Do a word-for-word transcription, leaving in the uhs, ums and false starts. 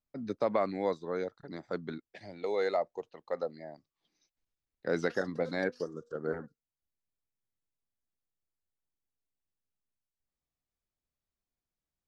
حد طبعا وهو صغير كان يحب ال- اللي هو يلعب كرة القدم يعني، إذا كان بنات ولا شباب.